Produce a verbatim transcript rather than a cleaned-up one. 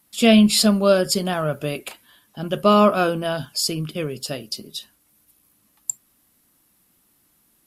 Exchanged some words in Arabic, and the bar owner seemed irritated.